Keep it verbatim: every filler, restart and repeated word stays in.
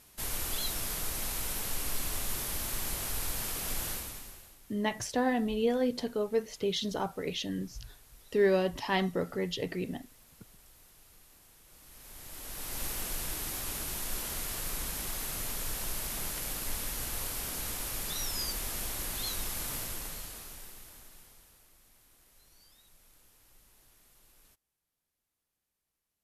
Nexstar immediately took over the station's operations through a time brokerage agreement.